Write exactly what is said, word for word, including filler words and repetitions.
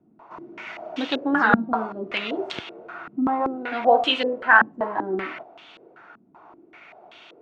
Look at the little little thingies. My the whole season passed in um